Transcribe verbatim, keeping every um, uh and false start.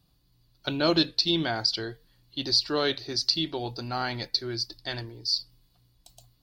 A noted tea master, he destroyed his tea bowl denying it to his enemies.